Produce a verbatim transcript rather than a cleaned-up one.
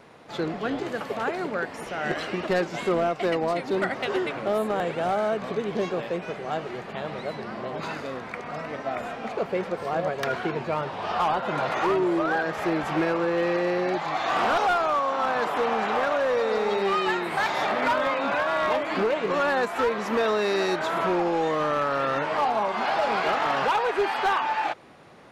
When did the fireworks start? You guys are still out there watching? Oh my god. Too bad you couldn't go Facebook Live with your camera. That'd be nice. Let's go Facebook Live right now, Steve and John. Oh, that's a nice one. Ooh, Lessings Millage. Oh, Lessings Millage. Lessings Millage for... Oh, man. Uh-oh. Why would you stop?